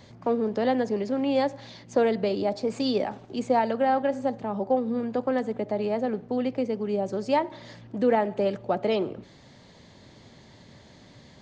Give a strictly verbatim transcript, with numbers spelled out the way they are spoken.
conjunto de las Naciones Unidas sobre el V I H SIDA, y se ha logrado gracias al trabajo conjunto con la Secretaría de Salud Pública y Seguridad Social durante el cuatrenio.